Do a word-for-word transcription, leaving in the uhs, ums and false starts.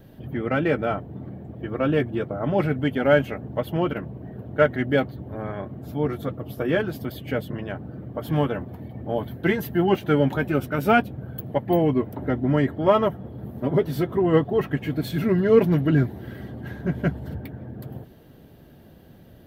В феврале, да. В феврале где-то. А может быть и раньше. Посмотрим, как, ребят, сложатся обстоятельства сейчас у меня. Посмотрим. Вот. В принципе, вот что я вам хотел сказать по поводу, как бы, моих планов. Давайте закрою окошко. Что-то сижу, мерзну, блин.